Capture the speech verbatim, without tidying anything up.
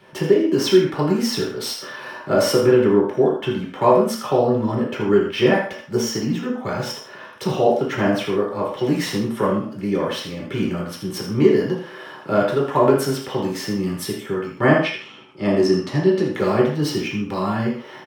Today, the Surrey Police Service uh, submitted a report to the province calling on it to reject the city's request to halt the transfer of policing from the R C M P. Now, it's been submitted uh, to the province's Policing and Security Branch and is intended to guide a decision by